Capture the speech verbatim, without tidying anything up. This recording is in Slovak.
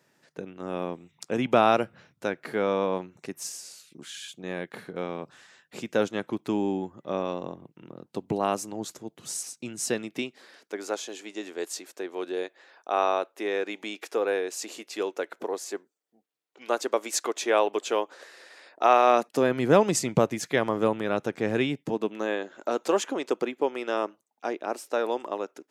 ten uh, rybár, tak uh, keď už nejak uh, chytáš nejakú tú, uh, to bláznostvo, tú insanity, tak začneš vidieť veci v tej vode a tie ryby, ktoré si chytil, tak proste na teba vyskočia alebo čo. A to je mi veľmi sympatické, ja mám veľmi rád také hry, podobné. A trošku mi to pripomína aj artstylom, ale t-